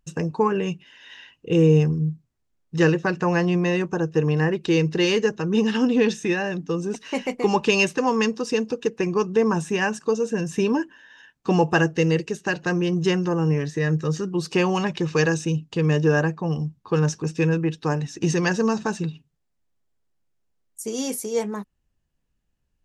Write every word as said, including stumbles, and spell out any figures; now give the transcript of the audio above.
está en cole, eh, ya le falta un año y medio para terminar y que entre ella también a la universidad. Entonces, como que en este momento siento que tengo demasiadas cosas encima como para tener que estar también yendo a la universidad. Entonces busqué una que fuera así, que me ayudara con, con las cuestiones virtuales y se me hace más fácil. Sí, sí, es más